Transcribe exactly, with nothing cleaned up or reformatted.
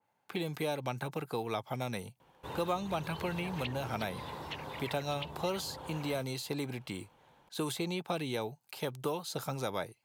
Filmfare बान्थाफोरखौ लाफानानै गोबां बान्थाफोरनि मोननो हानाय, बिथाङा फर्ब्स इन्डियानि सेलिब्रिटी जौसेनि फारियाव खेब द' सोखांजाबाय।